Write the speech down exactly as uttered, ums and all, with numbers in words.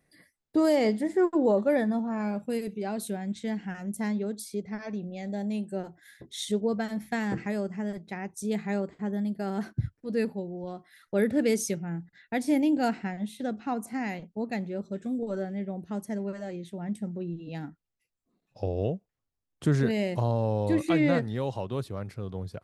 对，就是我个人的话，会比较喜欢吃韩餐，尤其它里面的那个石锅拌饭，还有它的炸鸡，还有它的那个部队火锅，我是特别喜欢。而且那个韩式的泡菜，我感觉和中国的那种泡菜的味道也是完全不一样。哦，就是对，就哦，哎，那是你有好多喜欢吃的东西啊。